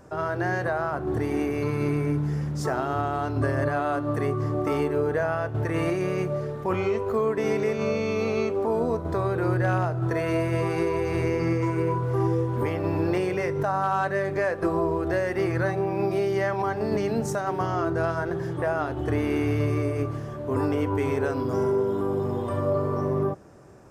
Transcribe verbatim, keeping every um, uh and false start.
രാത്രി ശാന്തരാത്രി തിരുരാത്രി പുൽക്കുടിലിൽ പൂത്തൊരു രാത്രി വിണ്ണിലെ താരകദൂതരിറങ്ങിയ മണ്ണിൻ സമാധാന രാത്രി ഉണ്ണി പിറന്നു.